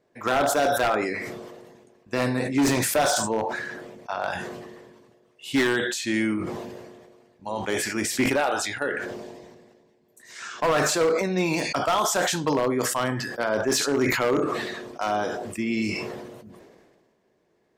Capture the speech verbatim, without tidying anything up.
grabs that value. Then using festival uh, here to, well, basically speak it out as you heard. All right, so in the About section below, you'll find uh, this early code. Uh, the